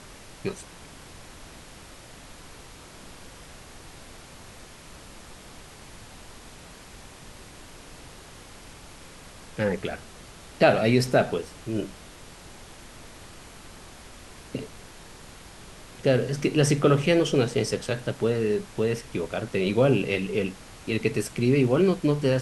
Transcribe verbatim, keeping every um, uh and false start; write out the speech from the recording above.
Dios. Ah, claro. Claro, ahí está, pues. Mm, eh, Claro, es que la psicología no es una ciencia exacta, puede, puedes equivocarte. Igual, el, el, y el que te escribe, igual no, no te da